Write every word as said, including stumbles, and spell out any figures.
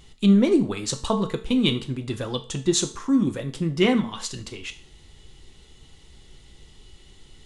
In many ways, a public opinion can be developed to disapprove and condemn ostentation.